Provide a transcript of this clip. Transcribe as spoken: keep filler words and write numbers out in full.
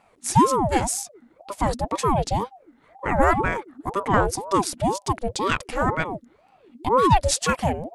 Seizing this, the first opportunity, my runner with the clouds of deep space dignity had come and immediately struck him